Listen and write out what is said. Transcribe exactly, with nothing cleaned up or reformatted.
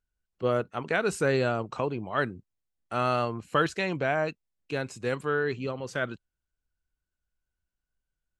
But I'm got to say um, Cody Martin. Um, first game back against Denver, he almost had a